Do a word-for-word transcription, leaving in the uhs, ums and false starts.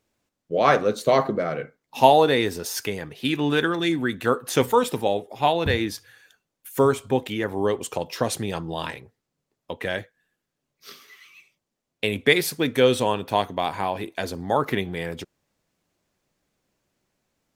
Why? Let's talk about it. Holiday is a scam. He literally regurg- So first of all, Holiday's first book he ever wrote was called Trust Me, I'm Lying. Okay. And he basically goes on to talk about how he, as a marketing manager,